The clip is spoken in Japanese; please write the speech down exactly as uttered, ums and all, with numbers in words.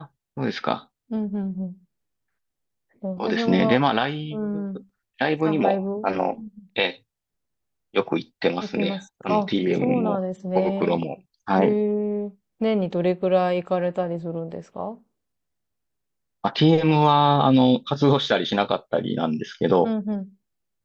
そうですか。うん、うん、うん。そうそうですね。で、自分は、まあ、ライブ、うん。ライブあ、にも、ライブあの、え、よく行ってま行すね。きます。あの、あ、そう ティーエム も、なんです小袋ね。も。へはい。え。年にどれくらい行かれたりするんですか？まあ、ティーエム は、あの、活動したりしなかったりなんですけど、うん、うん。